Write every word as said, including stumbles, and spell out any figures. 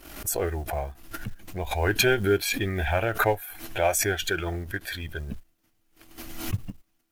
Europa. Noch heute wird in Harrachov Glasherstellung betrieben.